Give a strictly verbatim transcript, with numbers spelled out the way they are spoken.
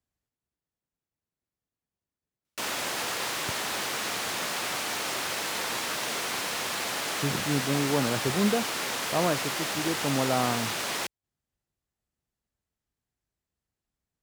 Sí, sí, muy buena. La segunda, vamos a decir que sigue como la,